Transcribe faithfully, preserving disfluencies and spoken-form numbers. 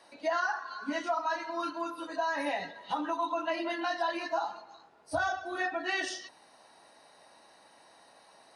क्या ये जो हमारी मूलभूत सुविधाएं हैं हम लोगों को नहीं मिलना चाहिए था? सब पूरे प्रदेश